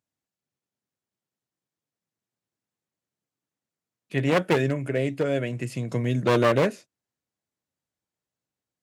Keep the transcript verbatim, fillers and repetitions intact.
Quería pedir un crédito de veinticinco mil dólares.